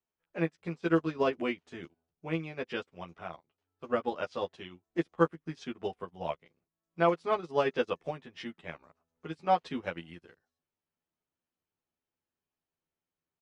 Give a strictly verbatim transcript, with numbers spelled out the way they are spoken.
and it's considerably lightweight too, weighing in at just one pound. The Rebel S L two is perfectly suitable for vlogging. Now it's not as light as a point-and-shoot camera, but it's not too heavy either.